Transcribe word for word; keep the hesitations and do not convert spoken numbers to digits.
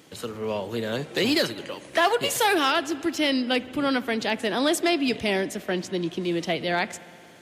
sort of a role, you know. But he does a good job. That would be yeah. so hard to pretend, like, put on a French accent, unless maybe your parents are French and then you can imitate their accent.